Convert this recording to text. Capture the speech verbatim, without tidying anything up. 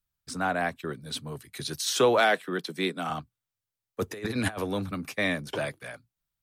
is not accurate in this movie because it's so accurate to Vietnam, but they didn't have aluminum cans back then.